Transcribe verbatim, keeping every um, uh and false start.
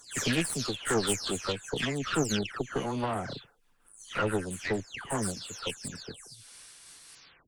You can listen to Silver's effect, but many prisoners took their own lives rather than face the torments of such an system.